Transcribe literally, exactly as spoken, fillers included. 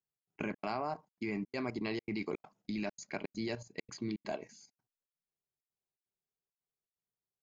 Reparaba y vendía maquinaria agrícola y las carretillas ex-militares.